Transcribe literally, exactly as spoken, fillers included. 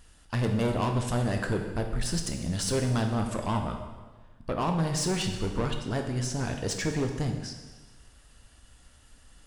I had made all the fight I could by persisting in asserting my love for Alma, but all my assertions were brushed lightly aside as trivial things.